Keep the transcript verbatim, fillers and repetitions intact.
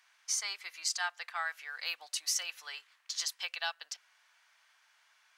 Safe if you stop the car if you're able to safely, to just pick it up and... T